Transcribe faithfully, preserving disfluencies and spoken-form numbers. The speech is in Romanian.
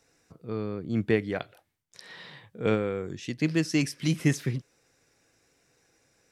uh, imperială. Uh, și trebuie să explic despre